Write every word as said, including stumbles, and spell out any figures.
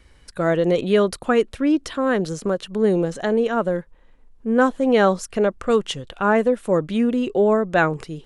This garden it yields quite three times as much bloom as any other. Nothing else can approach it, either for beauty or bounty.